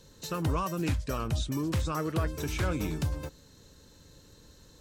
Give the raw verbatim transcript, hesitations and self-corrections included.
Some rather neat dance moves I would like to show you.